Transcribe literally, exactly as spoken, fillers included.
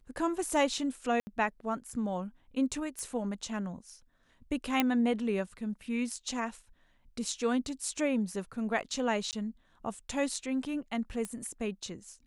The conversation flowed back once more into its former channels, became a medley of confused chaff, disjointed streams of congratulation, of toast-drinking and pleasant speeches.